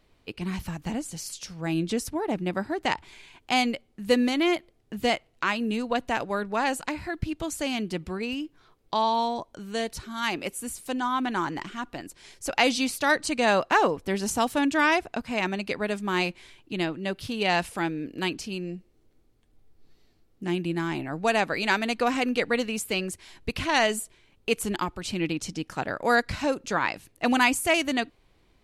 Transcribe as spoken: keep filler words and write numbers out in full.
And I thought, that is the strangest word. I've never heard that. And the minute that I knew what that word was, I heard people saying debris all the time. It's this phenomenon that happens. So as you start to go, oh, there's a cell phone drive. Okay, I'm going to get rid of my, you know, Nokia from nineteen ninety-nine or whatever. You know, I'm going to go ahead and get rid of these things because it's an opportunity to declutter. Or a coat drive. And when I say the no-